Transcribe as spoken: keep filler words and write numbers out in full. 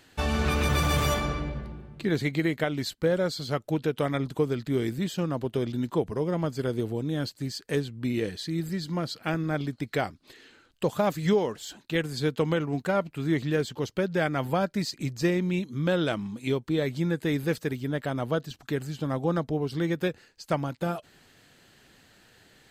Κυρίες και κύριοι, καλησπέρα σας. Ακούτε το αναλυτικό δελτίο ειδήσεων από το ελληνικό πρόγραμμα της ραδιοφωνίας της ες μπι ες. Οι ειδήσεις μας αναλυτικά. Το Half Yours κέρδισε το Melbourne Cup του δύο χιλιάδες είκοσι πέντε αναβάτης η Jamie Melham, η οποία γίνεται η δεύτερη γυναίκα αναβάτης που κερδίζει τον αγώνα που, όπως λέγεται, σταματά